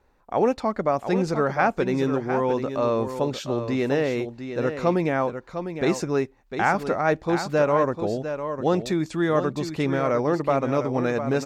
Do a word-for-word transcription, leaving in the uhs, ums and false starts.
I want to talk about things that are happening in the world of functional D N A that are coming out basically after I posted that article. One, two, three articles came out. I learned about another one I had missed